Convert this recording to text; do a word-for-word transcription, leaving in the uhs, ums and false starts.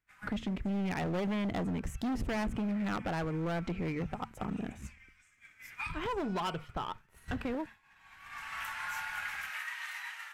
Christian community I live in as an excuse for asking her out, but I would love to hear your thoughts on this. I have a lot of thoughts. Okay, well.